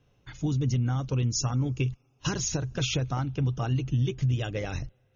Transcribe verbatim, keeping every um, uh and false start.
महफूज में जिन्नात और इंसानों के हर सरकश शैतान के मुतालिक लिख दिया गया है।